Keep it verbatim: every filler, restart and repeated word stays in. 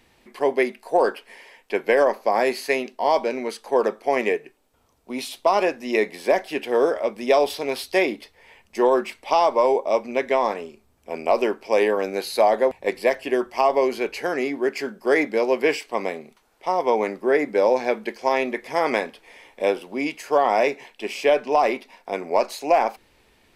probate court to verify Saint Aubin was court-appointed. We spotted the executor of the Elson estate, George Pavo of Negaunee. Another player in this saga, Executor Pavo's attorney, Richard Graybill of Ishpeming. Pavo and Graybill have declined to comment as we try to shed light on what's left